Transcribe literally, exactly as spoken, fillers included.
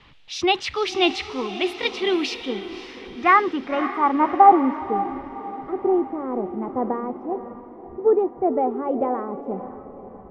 Šnečku, šnečku, vystrč růžky, dám ti krejcár na tvarůžky. A krejcárek na tabáček, bude z tebe hajdaláček.